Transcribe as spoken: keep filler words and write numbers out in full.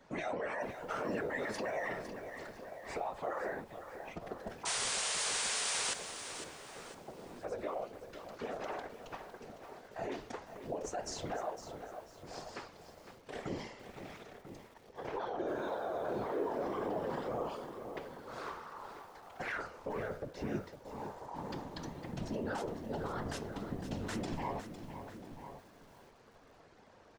Young man, I'm your biggest man. Flopper. How's it going? Hey, what's that smell? Bon appetit. You know, not.